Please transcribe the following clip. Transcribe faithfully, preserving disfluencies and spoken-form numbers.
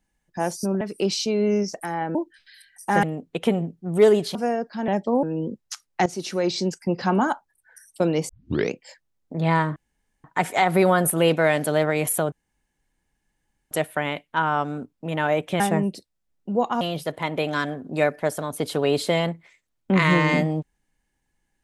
personal life issues. Um, um, it can really change a kind of level, um, and situations can come up from this break. Yeah. I, everyone's labor and delivery is so different. Um, you know, it can and what change depending on your personal situation. Mm-hmm. And